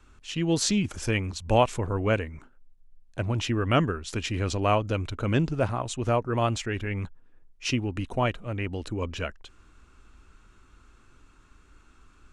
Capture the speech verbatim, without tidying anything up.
She will see the things bought for her wedding, and when she remembers that she has allowed them to come into the house without remonstrating, she will be quite unable to object.